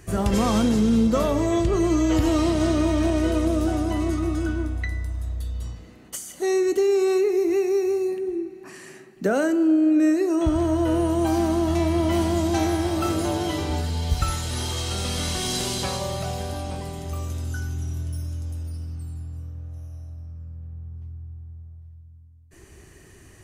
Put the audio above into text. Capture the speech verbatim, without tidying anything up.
Zaman doğru sevdiğim dönmüyor.